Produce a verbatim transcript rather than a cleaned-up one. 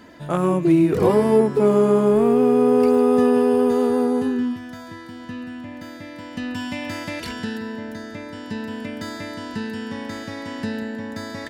I'll be open.